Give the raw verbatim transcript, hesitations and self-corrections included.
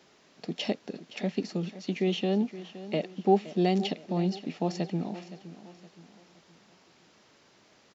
to check the traffic situation at both land checkpoints before setting off.